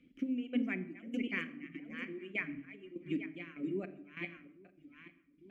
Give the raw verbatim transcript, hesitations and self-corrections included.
พรุ่งนี้เป็นวันหยุดราชการนะคะรู้หรือยังหยุดยาวด้วย